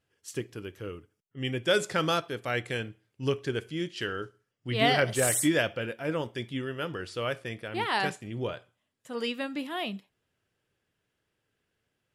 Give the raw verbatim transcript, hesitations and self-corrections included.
stick to the code. I mean, it does come up if I can look to the future. We yes. do have Jack do that, but I don't think you remember. So I think I'm yeah. testing you. What? To leave him behind.